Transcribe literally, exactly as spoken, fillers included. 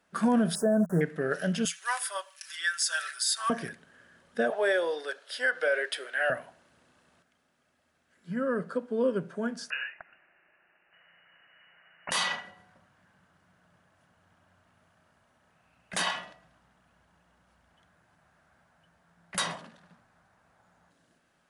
cone of sandpaper and just rough up the inside of the socket. That way it will adhere better to an arrow. Here are a couple other points.